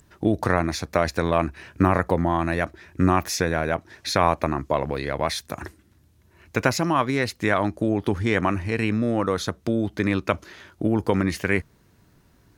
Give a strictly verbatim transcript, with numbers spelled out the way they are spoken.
Ukrainassa taistellaan narkomaaneja, natseja ja saatananpalvojia vastaan. Tätä samaa viestiä on kuultu hieman eri muodoissa Putinilta. Ulkoministeri